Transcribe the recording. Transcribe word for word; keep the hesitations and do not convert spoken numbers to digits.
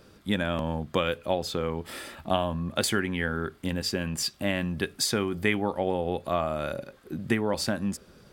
you know, but also um, asserting your innocence. And so they were all uh, they were all sentenced.